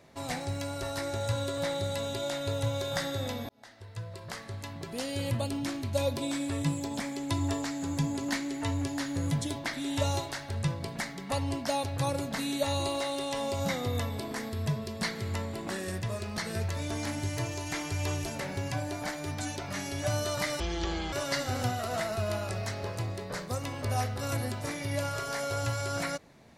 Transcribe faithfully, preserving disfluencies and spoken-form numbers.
बेबंदगी किया बंद कर दिया, बेबंदगी किया बंद कर दिया।